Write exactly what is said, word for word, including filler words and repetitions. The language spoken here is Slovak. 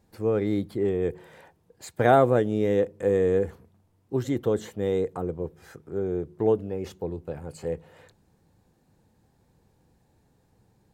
tvoriť e, správanie e, užitočnej alebo e, plodnej spolupráce.